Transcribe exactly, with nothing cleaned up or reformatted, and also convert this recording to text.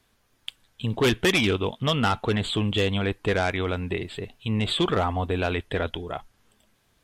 In quel periodo non nacque nessun genio letterario olandese, in nessun ramo della letteratura.